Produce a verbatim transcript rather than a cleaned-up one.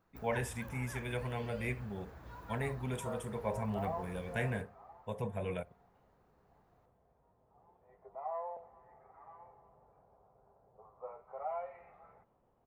পরে স্মৃতি হিসেবে যখন আমরা দেখবো, অনেকগুলো ছোট ছোট কথা মনে পড়ে যাবে, তাই না? কত ভালো লাগে।